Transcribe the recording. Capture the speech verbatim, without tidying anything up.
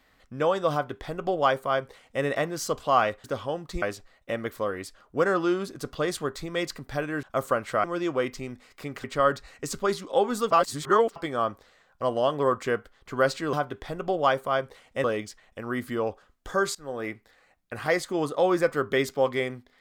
knowing they'll have dependable Wi-Fi and an endless supply to home teams and McFlurries. Win or lose, it's a place where teammates, competitors, a french fry, where the away team can charge. It's a place you always look forward to shopping on on a long road trip to rest your have dependable Wi-Fi and legs and refuel personally. And high school was always after a baseball game.